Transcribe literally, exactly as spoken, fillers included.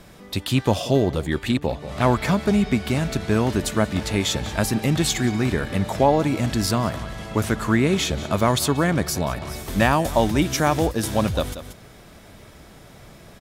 To keep a hold of your people, our company began to build its reputation as an industry leader in quality and design with the creation of our ceramics line. Now, Elite Travel is one of the